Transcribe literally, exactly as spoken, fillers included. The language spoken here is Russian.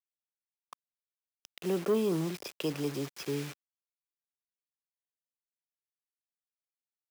любые мультики для детей